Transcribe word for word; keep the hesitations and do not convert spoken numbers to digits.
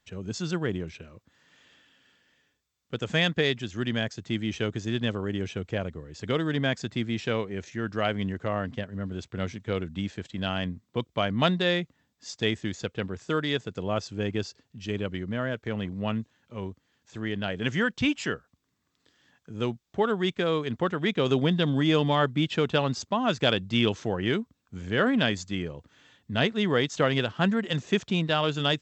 show. This is a radio show. But the fan page is Rudy Maxa T V Show because they didn't have a radio show category. So go to Rudy Maxa T V Show if you're driving in your car and can't remember this promotion code of D fifty-nine. Book by Monday. Stay through September thirtieth at the Las Vegas J W Marriott. Pay only one hundred three dollars a night. And if you're a teacher, the Puerto Rico in Puerto Rico, the Wyndham Rio Mar Beach Hotel and Spa has got a deal for you. Very nice deal. Nightly rates starting at one hundred fifteen dollars a night